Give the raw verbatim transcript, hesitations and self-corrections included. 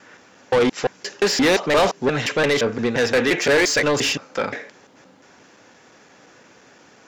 For years, wealth management has been a very sectional sector.